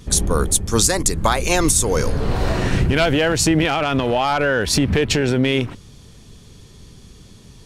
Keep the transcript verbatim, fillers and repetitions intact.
Experts, presented by AmSoil. You know, if you ever see me out on the water or see pictures of me,